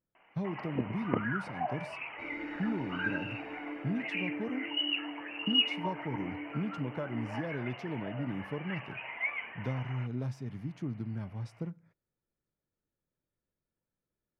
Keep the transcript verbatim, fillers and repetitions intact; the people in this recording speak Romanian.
Automobilul nu s-a întors? Nu îl cred. Nici vaporul? Nici vaporul, nici măcar în ziarele cele mai bine informate. Dar la serviciul dumneavoastră?